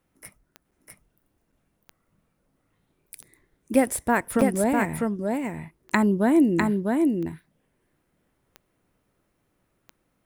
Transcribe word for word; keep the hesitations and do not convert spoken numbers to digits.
Gets back from Gets where? back from where? And when? And when?